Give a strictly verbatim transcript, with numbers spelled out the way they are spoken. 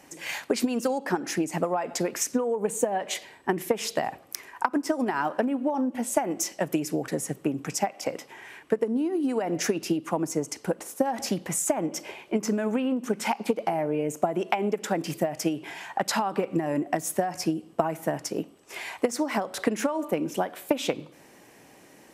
which means all countries have a right to explore, research and fish there. Up until now, only one percent of these waters have been protected. But the new U N treaty promises to put thirty percent into marine protected areas by the end of twenty thirty, a target known as thirty by thirty. This will help to control things like fishing.